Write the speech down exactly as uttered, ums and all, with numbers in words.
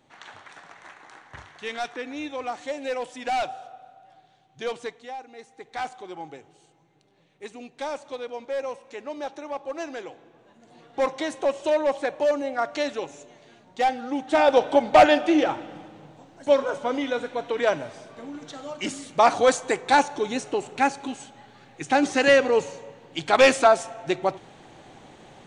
quien ha tenido la generosidad de obsequiarme este casco de bomberos. Es un casco de bomberos que no me atrevo a ponérmelo, porque esto solo se ponen aquellos que han luchado con valentía por las familias ecuatorianas. Y bajo este casco y estos cascos están cerebros y cabezas de ecuatorianos.